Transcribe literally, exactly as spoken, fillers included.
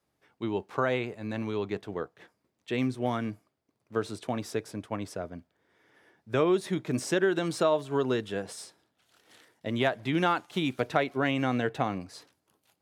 We will pray, and then we will get to work. James one, verses twenty-six and twenty-seven. Those who consider themselves religious and yet do not keep a tight rein on their tongues